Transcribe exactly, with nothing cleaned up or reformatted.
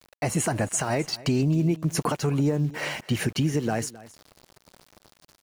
Es ist an der Zeit, denjenigen zu gratulieren, die für diese Leistung